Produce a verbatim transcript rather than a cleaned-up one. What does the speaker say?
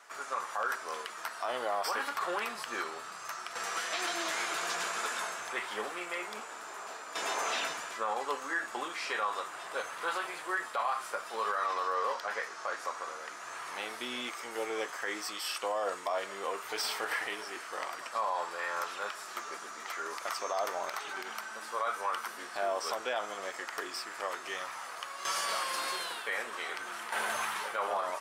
This is on hard mode. I am awesome. What do the coins do? They heal me, maybe? No, the weird blue shit on the... There's like these weird dots that float around on the road. Oh, I got to buy something, I think. Maybe you can go to the Crazy Store and buy new outfits for Crazy Frog. Oh, man. That's too good to be true. That's what I'd want it to do. That's what I'd want it to do, too. Hell, someday I'm going to make a Crazy Frog game. It's a fan game. I don't want